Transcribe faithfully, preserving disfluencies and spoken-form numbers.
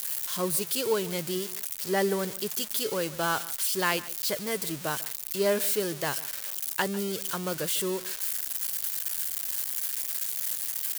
ꯍꯧꯖꯤꯛꯀꯤ ꯑꯣꯏꯅꯗꯤ ꯂꯂꯣꯟ ꯏꯇꯤꯛꯀꯤ ꯑꯣꯏꯕ ꯐ꯭ꯂꯥꯏꯠ ꯆꯠꯅꯗ꯭ꯔꯤꯕ ꯑꯦꯌꯔꯐꯤꯜꯗ ꯑꯅꯤ ꯑꯃꯒꯁꯨ